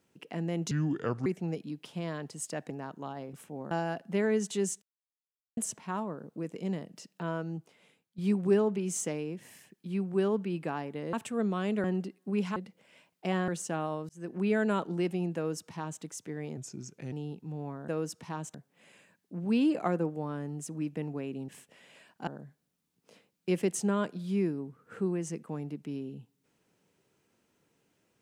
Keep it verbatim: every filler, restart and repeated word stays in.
and then do everything that you can to step in that light for. Uh, there is just immense power within it. Um, you will be safe. You will be guided. We have to remind our, and we have and ourselves that we are not living those past experiences anymore. Those past, we are the ones we've been waiting for. Uh, if it's not you, who is it going to be?